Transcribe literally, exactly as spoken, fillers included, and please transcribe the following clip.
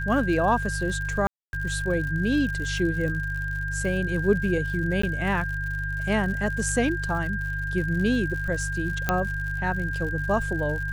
One of the officers tried to persuade me to shoot him, saying it would be a humane act and at the same time give me the prestige of having killed a buffalo